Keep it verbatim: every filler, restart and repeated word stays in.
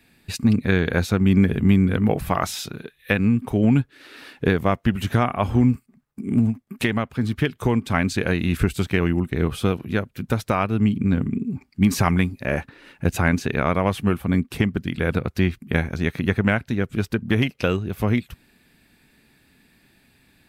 Øh, altså min, min morfars anden kone øh, var bibliotekar, og hun, hun gav mig principielt kun tegneserier i fødselsdagsgave og julegave, så jeg, der startede min, øh, min samling af, af tegneserier, og der var Smølf en kæmpe del af det, og det, ja, altså jeg, jeg kan mærke det, jeg, jeg bliver helt glad, jeg får helt